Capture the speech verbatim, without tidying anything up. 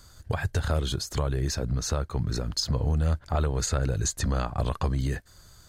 وحتى خارج أستراليا يسعد مساكم إذا عم تسمعونا على وسائل الاستماع الرقمية.